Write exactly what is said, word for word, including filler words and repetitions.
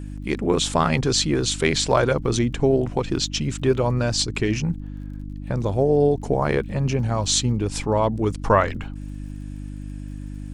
It was fine to see his face light up as he told what his chief did on this occasion, and the whole quiet engine house seemed to throb with pride.